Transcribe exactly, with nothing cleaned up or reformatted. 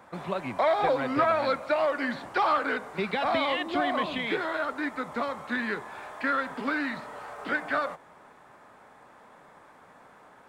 Unplugging. Oh, right no, it's already started. He got the oh, entry no. machine. Gary, I need to talk to you. Gary, please, pick up.